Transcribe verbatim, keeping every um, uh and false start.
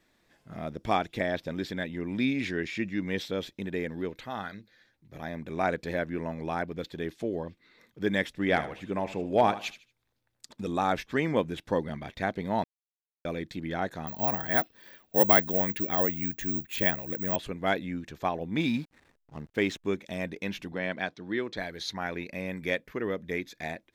uh, the podcast and listen at your leisure should you miss us any day in real time. But I am delighted to have you along live with us today for the next three hours. You can also watch the live stream of this program by tapping on the L A T V icon on our app or by going to our YouTube channel. Let me also invite you to follow me on Facebook and Instagram at The Real Tavis Smiley and get Twitter updates at